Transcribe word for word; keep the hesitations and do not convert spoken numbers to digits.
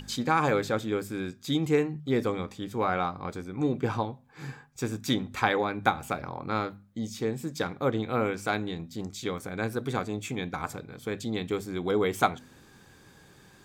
其他还有消息就是今天叶总有提出来啦，就是目标就是进台湾大赛哦。那以前是讲二零二三年进季后赛，但是不小心去年达成了，所以今年就是微微上。